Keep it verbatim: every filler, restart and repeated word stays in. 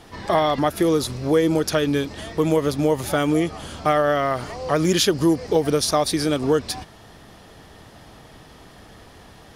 Uh, my field is way more tight-knit, way more of a, more of a family. Our, uh, our leadership group over the off season had worked